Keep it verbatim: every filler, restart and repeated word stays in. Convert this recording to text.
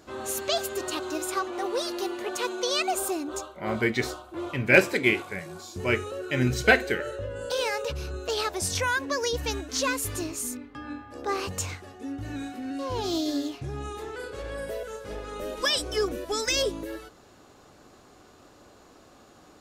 Space detectives help the weak and protect the innocent. Uh, they just investigate things, like an inspector. And they have a strong belief in justice. But... hey... Wait, you bully!